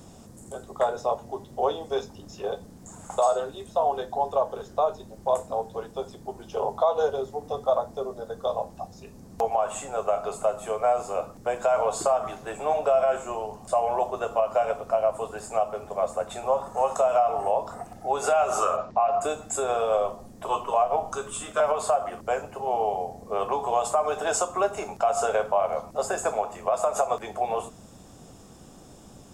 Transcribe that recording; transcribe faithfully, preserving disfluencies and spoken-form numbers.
pentru care s-a făcut o investiție, dar în lipsa unei contraprestații din partea autorității publice locale rezultă caracterul nelegal al taxei. O mașină, dacă staționează pe carosabil, deci nu în garajul sau în locul de parcare pe care a fost destinat pentru asta, ci în oricare alt loc, uzează atât uh, trotuarul cât și carosabil. Pentru uh, lucrul ăsta noi trebuie să plătim ca să reparăm. Asta este motiv. Asta înseamnă din punctul nostru